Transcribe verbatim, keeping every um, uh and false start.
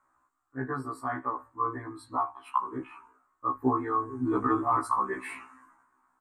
It is the site of Williams Baptist College, a four-year liberal arts college.